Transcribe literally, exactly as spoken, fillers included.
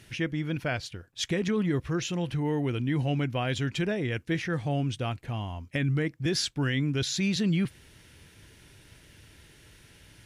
Ship even faster. Schedule your personal tour with a new home advisor today at Fisher Homes dot com and make this spring the season you